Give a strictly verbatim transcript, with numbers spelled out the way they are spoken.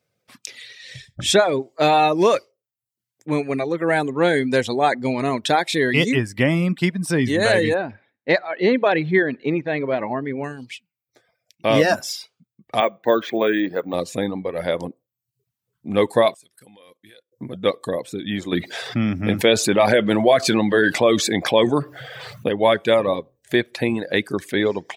So, uh, look, when when I look around the room, there's a lot going on. Toxie, are it you? It is game keeping season, yeah, baby. Yeah, yeah. Anybody hearing anything about army worms? Um, yes. I personally have not seen them, but I haven't. No crops have come up yet. My duck crops that usually mm-hmm. infested. I have been watching them very close in clover. They wiped out a fifteen acre field of